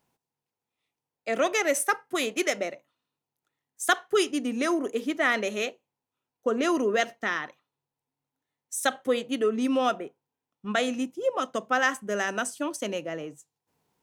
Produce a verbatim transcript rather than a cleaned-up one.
e rogere sappo e ɗiɗeɓere sappo e ɗiɗi lewru e hitande he ko lewru wertare sappo e ɗiɗo limoɓe mbaylitima to Place de la Nation sénégalaise